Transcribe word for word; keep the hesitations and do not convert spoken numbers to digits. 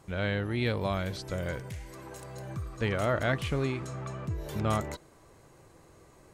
I realized that they are actually not